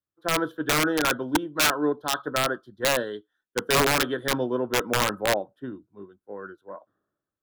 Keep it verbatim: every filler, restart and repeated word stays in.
Thomas Fidone, and I believe Matt Rhule talked about it today, that they want to get him a little bit more involved, too, moving forward as well.